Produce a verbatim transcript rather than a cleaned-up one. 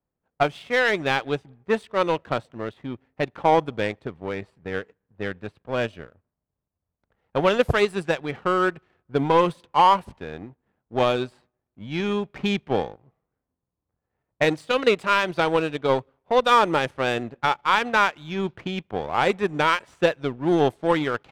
of sharing that with disgruntled customers who had called the bank to voice their, their displeasure. And one of the phrases that we heard the most often was, "You people." And so many times I wanted to go, hold on, my friend, I, I'm not you people. I did not set the rule for your